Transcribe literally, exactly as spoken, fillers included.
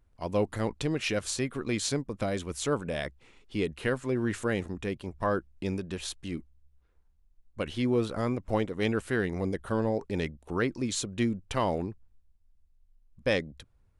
Although Count Timashev secretly sympathized with Servadac, he had carefully refrained from taking part in the dispute. But he was on the point of interfering when the colonel, in a greatly subdued tone, begged